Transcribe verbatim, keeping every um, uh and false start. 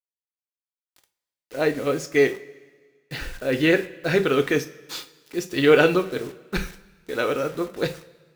Ay, no, es que ayer, ay, perdón que, que esté llorando, pero que la verdad no puedo.